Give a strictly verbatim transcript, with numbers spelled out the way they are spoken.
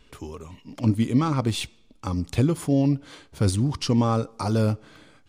wurde. Und wie immer habe ich am Telefon versucht, schon mal alle